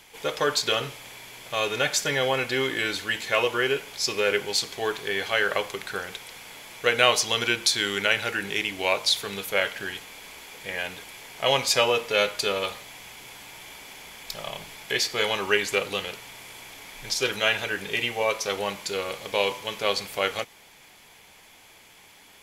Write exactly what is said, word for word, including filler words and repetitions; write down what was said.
That part's done. Uh, the next thing I want to do is recalibrate it so that it will support a higher output current. Right now it's limited to nine hundred eighty watts from the factory, and I want to tell it that uh, um, basically I want to raise that limit. Instead of nine hundred eighty watts, I want uh, about one thousand five hundred.